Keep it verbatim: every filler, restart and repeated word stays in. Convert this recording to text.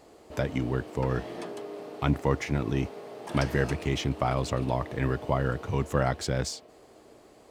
that you work for. Unfortunately, my verification files are locked and require a code for access.